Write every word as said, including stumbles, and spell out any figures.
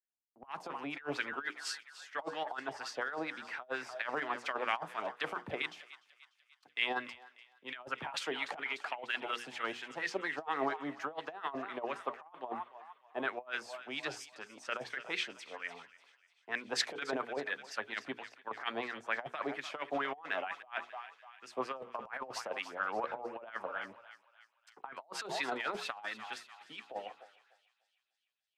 Lots of leaders and groups struggle unnecessarily because everyone started off on a different page. And, you know, as a pastor, you kind of get called into those situations. Hey, something's wrong. We, we've drilled down, you know, what's the problem? And it was, we just didn't set expectations early on. And this could have been avoided. It's like, you know, people were coming and it's like, I thought we could show up when we wanted. I thought this was a, a Bible study or, or whatever. And I've also seen on the other side, just people